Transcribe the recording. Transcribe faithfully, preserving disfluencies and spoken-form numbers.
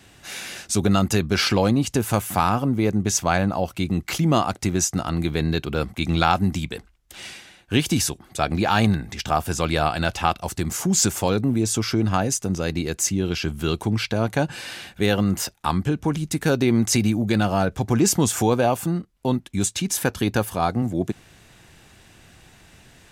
Sogenannte beschleunigte Verfahren werden bisweilen auch gegen Klimaaktivisten angewendet oder gegen Ladendiebe. Richtig so, sagen die einen. Die Strafe soll ja einer Tat auf dem Fuße folgen, wie es so schön heißt, dann sei die erzieherische Wirkung stärker, während Ampelpolitiker dem C D U-General Populismus vorwerfen und Justizvertreter fragen, wo